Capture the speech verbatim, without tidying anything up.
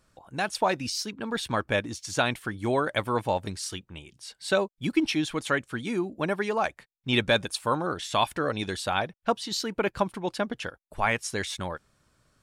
And that's why the Sleep Number Smart Bed is designed for your ever-evolving sleep needs. So you can choose what's right for you whenever you like. Need a bed that's firmer or softer on either side? Helps you sleep at a comfortable temperature. Quiets their snort.